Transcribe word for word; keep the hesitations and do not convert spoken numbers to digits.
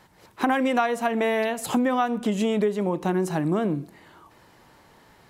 하나님이 나의 삶에 선명한 기준이 되지 못하는 삶은